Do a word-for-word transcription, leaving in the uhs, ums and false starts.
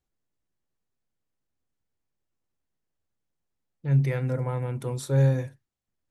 Entiendo, hermano. Entonces,